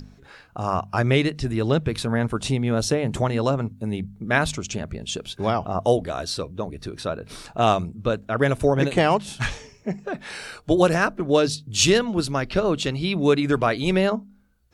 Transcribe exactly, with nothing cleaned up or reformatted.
Uh, I made it to the Olympics and ran for Team U S A in twenty eleven in the Masters Championships. Wow. Uh, old guys, so don't get too excited. Um, but I ran a four-minute. It counts. But what happened was Jim was my coach, and he would either by email